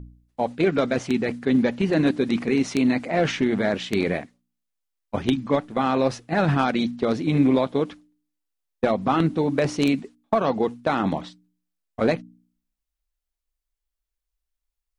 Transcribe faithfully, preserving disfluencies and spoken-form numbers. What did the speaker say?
a Példabeszédek könyve tizenötödik részének első versére. A higgadt válasz elhárítja az indulatot, de a bántó beszéd haragot támaszt. A leg